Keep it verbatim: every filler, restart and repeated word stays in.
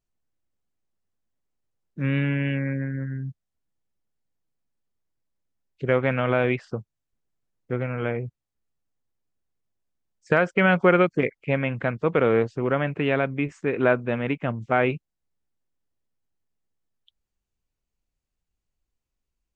Mm, creo que no la he visto. Creo que no la he visto. ¿Sabes qué me acuerdo que, que me encantó? Pero de- seguramente ya las viste, las de American Pie.